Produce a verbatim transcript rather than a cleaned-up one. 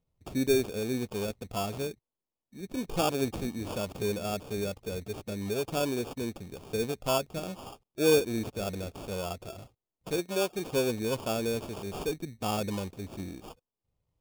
two days early with direct deposit, you can probably treat yourself to an odd fee upgrade to spend more time listening to your favorite podcast, or at least have an extra data. Take more control of your finances and say goodbye to monthly fees.